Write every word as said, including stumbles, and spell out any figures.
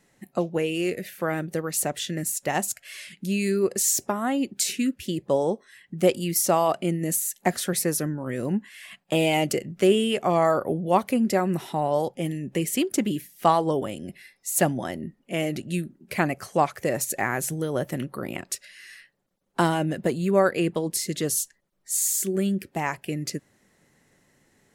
away from the receptionist's desk, you spy two people that you saw in this exorcism room, and they are walking down the hall and they seem to be following someone, and you kind of clock this as Lilith and Grant. Um, but you are able to just slink back into